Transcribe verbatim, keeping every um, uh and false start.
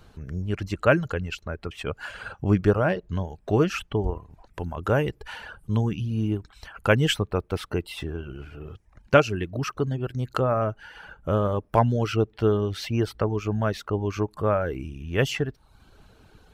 не радикально, конечно, это все выбирает, но кое-что помогает. Ну и, конечно, так, так сказать, та же лягушка наверняка э, поможет, э, съест того же майского жука и ящерица.